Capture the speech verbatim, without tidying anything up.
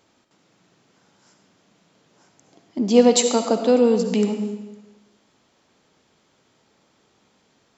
девочка которую сбил